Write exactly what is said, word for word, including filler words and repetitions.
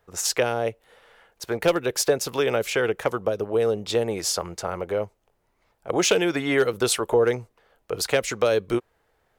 the sky. It's been covered extensively, and I've shared it covered by the Waylon Jennings some time ago. I wish I knew the year of this recording, but it was captured by a boot